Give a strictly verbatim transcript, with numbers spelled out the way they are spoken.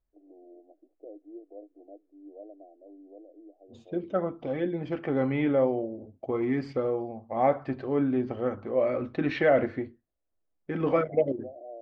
انه مفيش تقدير برضه مادي ولا معنوي ولا اي حاجه بس خالص. انت كنت قايل لي ان شركة جميلة وكويسة، وقعدت تقول لي تغ... قلت لي شعر فيه، ايه اللي غير ما رأيك؟ بقى